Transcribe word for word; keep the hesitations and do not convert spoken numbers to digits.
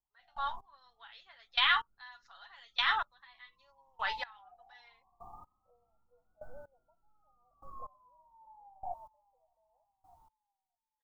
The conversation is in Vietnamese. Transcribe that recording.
mấy cái món quẩy hay là cháo, à, phở hay là cháo tôi hay ăn với quẩy giò cô mê.